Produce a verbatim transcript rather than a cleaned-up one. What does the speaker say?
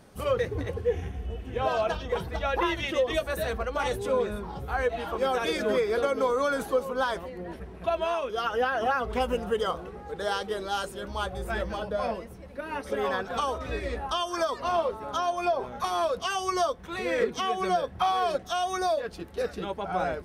Yo, the biggest thing. Yo, D V D, big up yourself for the money tune. R I P from Yo, D V D, you don't know, Rolling Stones for life. Come on! Yeah, yeah, yeah, Kevin video. We're there again last year, mad this year, mad down. Clean and out. Oh look, out, oh look, out, oh look, clean, oh look, out, oh look. Catch it, catch it. No, Papa.